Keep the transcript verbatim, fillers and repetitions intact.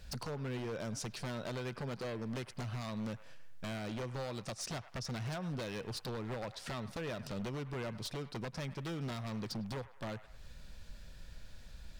så kommer det ju en sekvens, eller det kommer ett ögonblick när han eh, gör valet att släppa sina händer och står rakt framför egentligen. Det var ju början på slutet. Vad tänkte du när han liksom droppar